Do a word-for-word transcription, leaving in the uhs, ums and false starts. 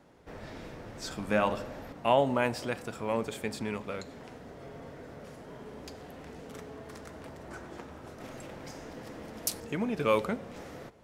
Het is geweldig. Al mijn slechte gewoontes vindt ze nu nog leuk. Je moet niet roken.